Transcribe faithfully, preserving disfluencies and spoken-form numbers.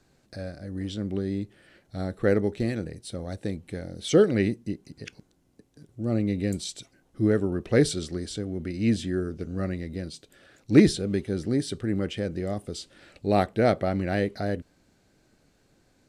a, a reasonably uh, credible candidate. So I think uh, certainly it, it, running against whoever replaces Lisa will be easier than running against Lisa, because Lisa pretty much had the office locked up. I mean, I, I had